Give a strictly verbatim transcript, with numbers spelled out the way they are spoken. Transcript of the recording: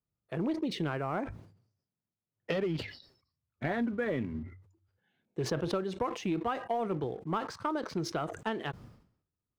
And with me tonight are... Eddie. And Ben. This episode is brought to you by Audible, Mike's Comics and Stuff, and...